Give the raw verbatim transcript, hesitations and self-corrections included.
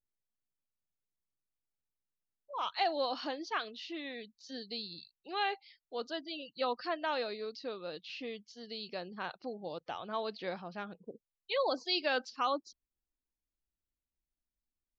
哇，哎、我很想去智利，因为我最近有看到有 YouTube 去智利跟他复活岛，然后我觉得好像很酷，因为我是一个超级